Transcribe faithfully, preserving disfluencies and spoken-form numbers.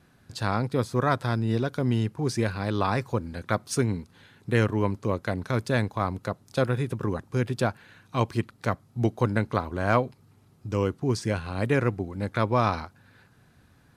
ฉางจังหวัดสุราษฎร์ธานีแล้วก็มีผู้เสียหายหลายคนนะครับซึ่งได้รวมตัวกันเข้าแจ้งความกับเจ้าหน้าที่ตำรวจเพื่อที่จะเอาผิดกับบุคคลดังกล่าวแล้วโดยผู้เสียหายได้ระบุนะครับว่า